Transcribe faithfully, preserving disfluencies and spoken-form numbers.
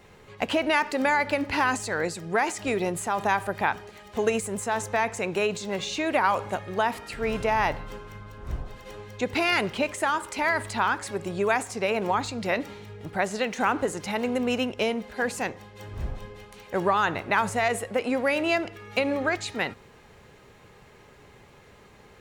A kidnapped American pastor is rescued in South Africa. Police and suspects engaged in a shootout that left three dead. Japan kicks off tariff talks with the U S today in Washington, and President Trump is attending the meeting in person. Iran now says that uranium enrichment